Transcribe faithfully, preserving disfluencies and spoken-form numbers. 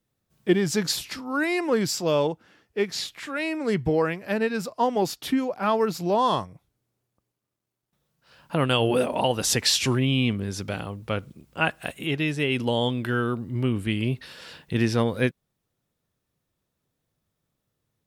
It is extremely slow, extremely boring, and it is almost two hours long. I don't know what all this extreme is about, but I, it is a longer movie. It is it,